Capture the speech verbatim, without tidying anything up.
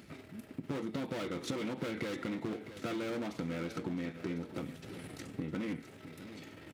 poisutaan paikalta. Se oli nopea keikka niin kuin tälleen omasta mielestä kun miettii, mutta niinpä niin.